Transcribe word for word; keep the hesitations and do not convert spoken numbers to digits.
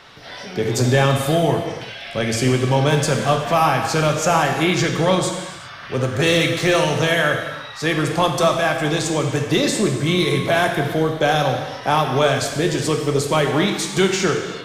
Dickinson down four. Legacy with the momentum, up five, set outside. Asia Gross with a big kill there. Sabres pumped up after this one, but this would be a back and forth battle out west. Midgets looking for the spike. Reach, Duchscher